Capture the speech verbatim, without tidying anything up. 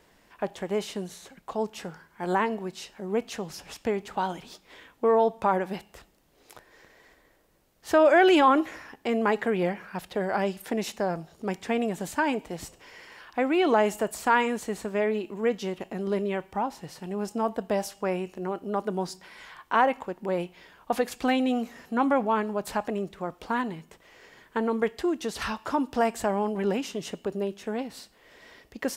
our traditions, our culture, our language, our rituals, our spirituality. We're all part of it. So early on in my career, after I finished uh, my training as a scientist, I realized that science is a very rigid and linear process, and it was not the best way, the not, not the most adequate way of explaining, number one, what's happening to our planet, and number two, just how complex our own relationship with nature is. Because